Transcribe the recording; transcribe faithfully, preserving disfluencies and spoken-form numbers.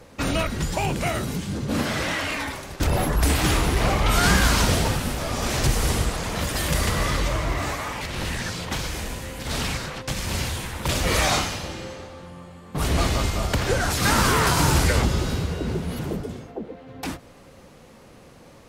Not falter!